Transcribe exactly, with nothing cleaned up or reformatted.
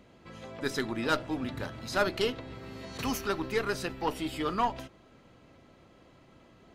de Seguridad Pública. ¿Y sabe qué? Tuxtla Gutiérrez se posicionó